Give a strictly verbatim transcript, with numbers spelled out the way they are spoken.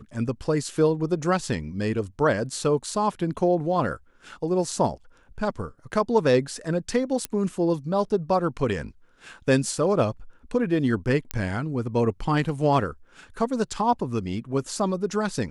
and the place filled with a dressing made of bread soaked soft in cold water, a little salt, pepper, a couple of eggs, and a tablespoonful of melted butter put in. Then sew it up, put it in your bake pan with about a pint of water. Cover the top of the meat with some of the dressing.